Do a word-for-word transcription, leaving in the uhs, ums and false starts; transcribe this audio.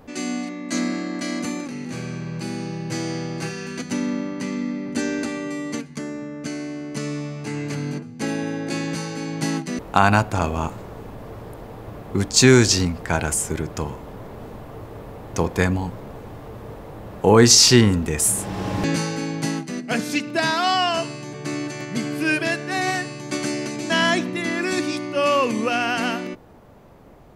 あなたは宇宙人からするととてもおいしいんです。明日を見つめて泣いてる人は